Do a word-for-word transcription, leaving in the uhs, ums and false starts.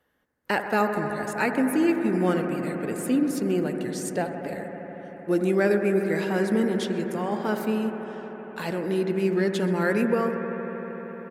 At Falcon Crest, I can see if you want to be there, but it seems to me like you're stuck there. Wouldn't you rather be with your husband and she gets all huffy? I don't need to be rich, I'm already well.